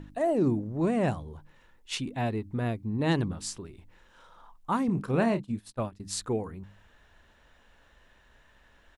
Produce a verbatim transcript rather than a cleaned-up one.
Oh, well," she added magnanimously, "I'm glad you've started scoring.